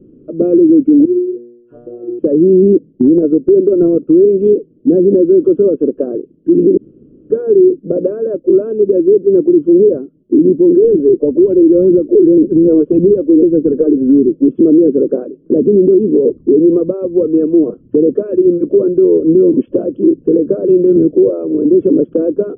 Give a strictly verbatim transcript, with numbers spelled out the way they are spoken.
habari za uchunguzi, habari sahihi zinazopendwa na watu wengi na zinazoikosoa serikali. Serikali badala ya kulani gazeti na kulifungia, ilipongeze kwa kuwa lingeweza linawasaidia kuendesha serikali vizuri, kusimamia serikali. Lakini ndio hivyo, wenye mabavu wameamua. Serikali imekuwa ndio ndio mshtaki, serikali ndio imekuwa muendesha mashtaka.